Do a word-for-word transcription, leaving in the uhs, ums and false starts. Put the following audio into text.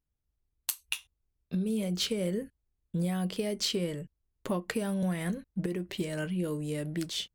Mia acel nyako ki acel pok ki angwen bedo pyera aryo wiye abic